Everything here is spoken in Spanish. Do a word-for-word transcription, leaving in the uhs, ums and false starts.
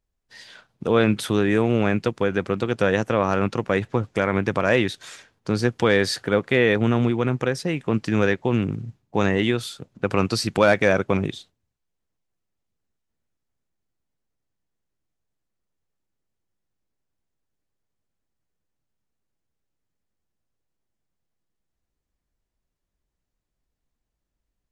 o en su debido momento, pues de pronto que te vayas a trabajar en otro país, pues claramente para ellos. Entonces, pues creo que es una muy buena empresa y continuaré con, con ellos, de pronto si pueda quedar con ellos.